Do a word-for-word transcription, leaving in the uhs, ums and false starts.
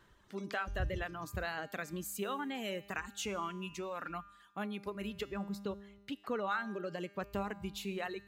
puntata della nostra trasmissione, tracce ogni giorno. Ogni pomeriggio abbiamo questo piccolo angolo dalle quattordici alle